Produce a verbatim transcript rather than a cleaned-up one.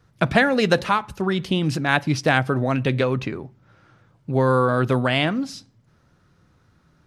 Apparently, the top three teams that Matthew Stafford wanted to go to were the Rams,